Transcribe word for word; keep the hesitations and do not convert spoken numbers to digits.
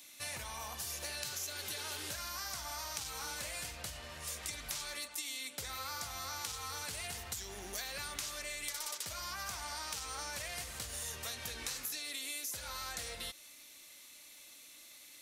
E lasciati andare, che il cuore ti cade giù e l'amore riappare, va in tendenza e risale di